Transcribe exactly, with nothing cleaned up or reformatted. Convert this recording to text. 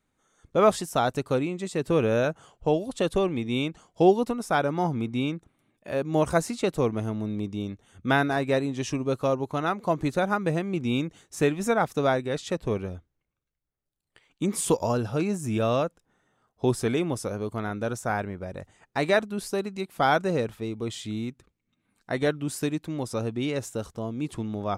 ببخشید ساعت کاری اینجا چطوره؟ حقوق چطور میدین؟ حقوقتون رو سر ماه میدین؟ مرخصی چطور بهمون میدین؟ من اگر اینجا شروع به کار بکنم کامپیوتر هم بهم میدین؟ سرویس رفت و برگشت چطوره؟ این سوالهای زیاد حوصله مصاحبه کننده رو سر میبره. اگر دوست دارید یک فرد حرفه‌ای باشید، اگر دوست دارید تو مصاحبه استخدامیتون موفق